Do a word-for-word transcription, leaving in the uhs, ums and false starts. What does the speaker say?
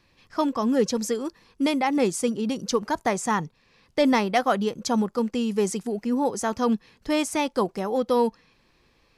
Không có người trông giữ nên đã nảy sinh ý định trộm cắp tài sản. Tên này đã gọi điện cho một công ty về dịch vụ cứu hộ giao thông thuê xe cẩu kéo ô tô.